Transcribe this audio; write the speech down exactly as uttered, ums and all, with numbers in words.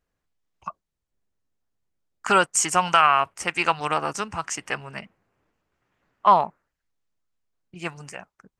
그렇지, 정답. 제비가 물어다 준 박씨 때문에. 어, 이게 문제야.